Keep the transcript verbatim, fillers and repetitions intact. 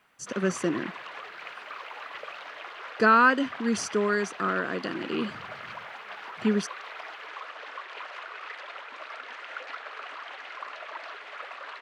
of a sinner. God restores our identity. He restores